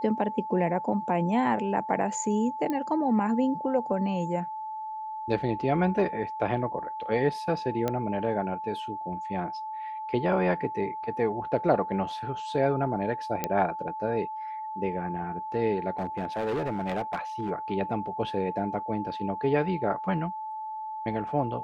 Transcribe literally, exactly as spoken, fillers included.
en particular acompañarla para así tener como más vínculo con ella. Definitivamente estás en lo correcto. Esa sería una manera de ganarte su confianza. Que ella vea que te, que te gusta, claro, que no se- sea de una manera exagerada. Trata de, de ganarte la confianza de ella de manera pasiva, que ella tampoco se dé tanta cuenta, sino que ella diga, bueno, en el fondo,